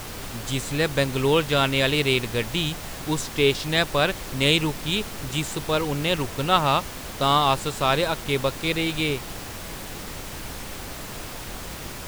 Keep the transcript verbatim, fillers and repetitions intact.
जिसलै बैंगलोर जाने आह्‌ली रेलगड्डी उस स्टेशनै पर नेईं रुकी जिस पर उ'न्नै रुकना हा तां अस सारे हक्के-बक्के रेही गे।